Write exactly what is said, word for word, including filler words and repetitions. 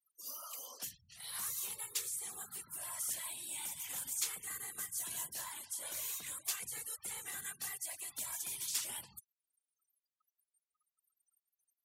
발자국 되면 한 발자국까지